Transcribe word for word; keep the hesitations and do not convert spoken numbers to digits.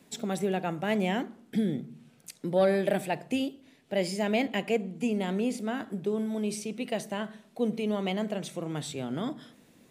com es diu la campanya, vol reflectir precisament aquest dinamisme d'un municipi que està contínuament en transformació, no?